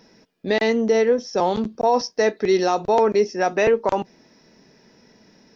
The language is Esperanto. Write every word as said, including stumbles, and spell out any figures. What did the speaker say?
Mendelssohn poste prilaboris la verkon por piano.